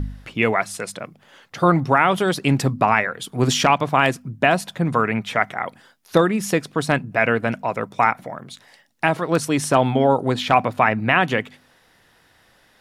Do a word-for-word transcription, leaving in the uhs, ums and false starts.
P O S system. Turn browsers into buyers with Shopify's best converting checkout, thirty-six percent better than other platforms. Effortlessly sell more with Shopify Magic.